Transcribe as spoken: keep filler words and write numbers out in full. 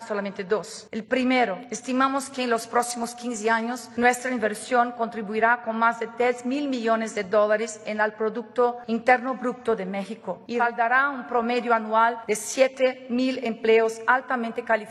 solamente dos. El primero, estimamos que en los próximos quince años nuestra inversión contribuirá con más de tres mil millones de dólares en el Producto Interno Bruto de México y dará un promedio anual de siete mil empleos altamente calificados